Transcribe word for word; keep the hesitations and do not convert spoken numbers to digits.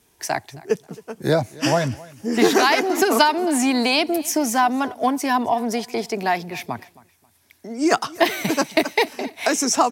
Gesagt. Ja, moin. Sie schreiben zusammen, Sie leben zusammen und Sie haben offensichtlich den gleichen Geschmack. Ja, es ist